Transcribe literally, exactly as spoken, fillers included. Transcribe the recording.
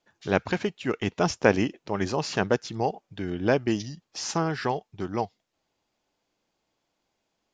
La préfecture est installée dans les anciens bâtiments de l'abbaye Saint-Jean de Laon.